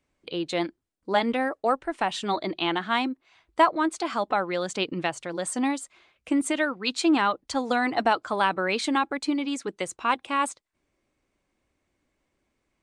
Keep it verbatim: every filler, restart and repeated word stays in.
agent, lender, or professional in Anaheim that wants to help our real estate investor listeners, consider reaching out to learn about collaboration opportunities with this podcast